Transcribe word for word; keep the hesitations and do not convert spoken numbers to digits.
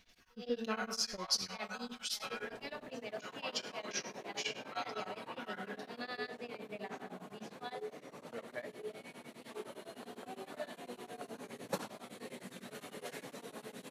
Las cosas que lo primero que, que recomendaría ver es más de, de la salud visual. Okay.